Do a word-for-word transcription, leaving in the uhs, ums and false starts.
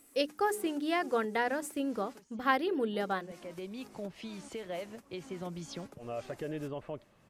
ଏକ ସିଙ୍ଗିଆ ଗଣ୍ଡାର ଶିଙ୍ଗ ଭାରି ମୂଲ୍ୟବାନ। L'académie confie ses rêves et ses ambitions. On a chaque année des enfants